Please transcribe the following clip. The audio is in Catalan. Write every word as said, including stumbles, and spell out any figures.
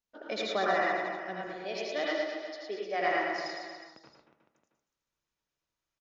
És quadrat, amb finestres espitllerades.